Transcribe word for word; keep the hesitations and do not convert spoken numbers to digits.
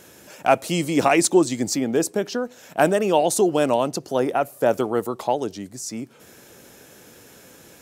at P V High School, as you can see in this picture, and then he also went on to play at Feather River College. You can see